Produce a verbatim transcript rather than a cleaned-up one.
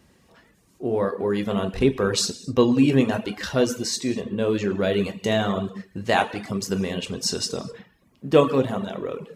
or or even on paper, believing that because the student knows you're writing it down, that becomes the management system. Don't go down that road.